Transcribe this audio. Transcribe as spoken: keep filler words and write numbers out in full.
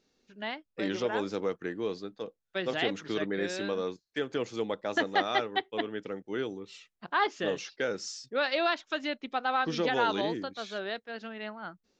né? E Prédio os grande. javalis é bem perigoso, então Pois nós é, temos por que isso é dormir em cima que. das. Tem- Temos que fazer uma casa na árvore para dormir tranquilos. Não Achas? esquece. Eu, eu acho que fazia tipo, andava a Com os mijar à volta, estás a javalis. ver? Para eles não irem lá.